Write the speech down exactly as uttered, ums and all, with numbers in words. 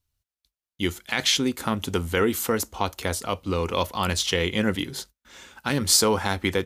You've actually come to the very first podcast upload of Honest J interviews. I am so happy that